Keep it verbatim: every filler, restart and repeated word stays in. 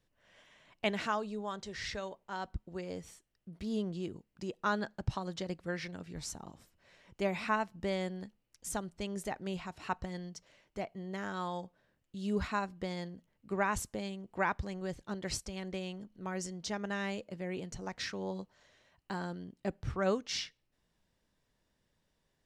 and how you want to show up with being you, the unapologetic version of yourself. There have been some things that may have happened that now you have been grasping, grappling with, understanding. Mars in Gemini, a very intellectual um, approach.